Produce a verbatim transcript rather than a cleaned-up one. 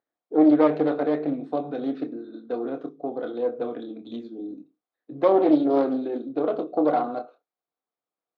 قُل لي بقى كده فريقك المفضل إيه في الدوريات الكبرى اللي هي الدوري الإنجليزي وال الدوري ال ال الدوريات الكبرى عامةً؟